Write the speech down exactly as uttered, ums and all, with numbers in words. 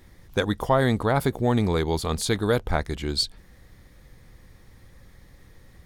that requiring graphic warning labels on cigarette packages